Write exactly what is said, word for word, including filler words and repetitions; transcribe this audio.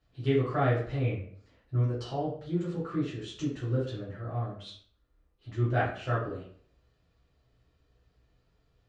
He gave a cry of pain, and when the tall, beautiful creature stooped to lift him in her arms, he drew back sharply.